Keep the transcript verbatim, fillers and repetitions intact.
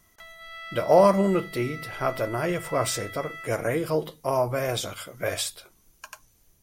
De ôfrûne tiid hat de nije foarsitter geregeld ôfwêzich west.